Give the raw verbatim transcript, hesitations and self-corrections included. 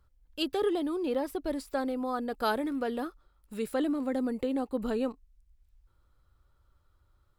ఇతరులను నిరాశపరుస్తానేమో అన్న కారణం వల్ల విఫలమవడమంటే నాకు భయం.